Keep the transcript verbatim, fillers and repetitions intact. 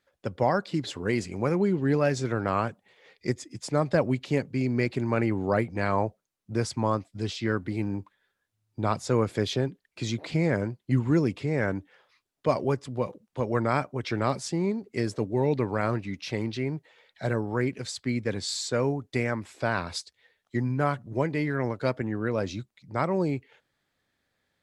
The bar keeps raising, whether we realize it or not. It's it's not that we can't be making money right now, this month, this year, being not so efficient, because you can, you really can. But what's what but we're not what you're not seeing is the world around you changing at a rate of speed that is so damn fast. You're not one day you're gonna look up and you realize you not only